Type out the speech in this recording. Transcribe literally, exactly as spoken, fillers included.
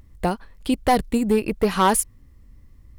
ਕਿ ਧਰਤੀ ਦੇ ਇਤਿਹਾਸ